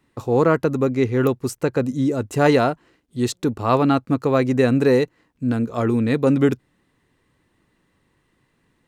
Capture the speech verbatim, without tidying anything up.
ಹೋರಾಟದ್ ಬಗ್ಗೆ ಹೇಳೋ ಪುಸ್ತಕದ್ ಈ ಅಧ್ಯಾಯ ಎಷ್ಟ್ ಭಾವನಾತ್ಮಕ್ವಾಗಿದೆ ಅಂದ್ರೆ ನಂಗ್ ಅಳುನೇ ಬಂದ್ಬಿಡ್ತು.